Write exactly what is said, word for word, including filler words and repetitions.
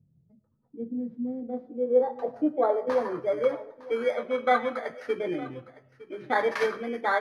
लेकिन इसमें बस ये जरा अच्छी क्वालिटी होनी चाहिए, तो ये बहुत अच्छे बनेंगे। सारे प्लेट में निकाल